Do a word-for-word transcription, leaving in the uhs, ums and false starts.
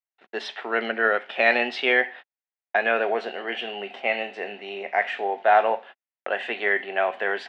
this perimeter of cannons here. I know there wasn't originally cannons in the actual battle, but I figured, you know, if there was